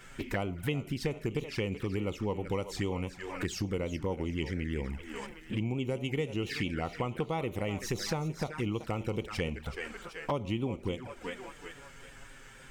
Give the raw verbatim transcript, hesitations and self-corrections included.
circa il ventisette per cento della sua popolazione, che supera di poco i dieci milioni. L'immunità di gregge oscilla a quanto pare fra il sessanta e l'ottanta per cento. Oggi dunque